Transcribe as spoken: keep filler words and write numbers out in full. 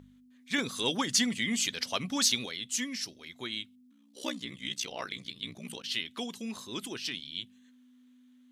任何未经允许的传播行为均属违规。欢迎与九二零影音工作室沟通合作事宜。